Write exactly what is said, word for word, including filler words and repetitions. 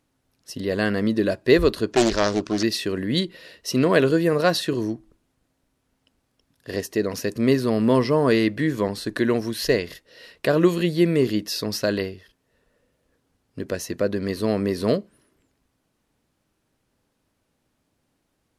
S'il y a là un ami de la paix, votre paix ira reposer sur lui, sinon elle reviendra sur vous. Restez dans cette maison, mangeant et buvant ce que l'on vous sert, car l'ouvrier mérite son salaire. Ne passez pas de maison en maison.